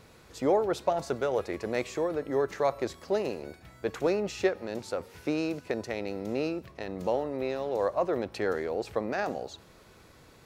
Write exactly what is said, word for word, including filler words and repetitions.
It's your responsibility to make sure that your truck is cleaned between shipments of feed containing meat and bone meal or other materials from mammals.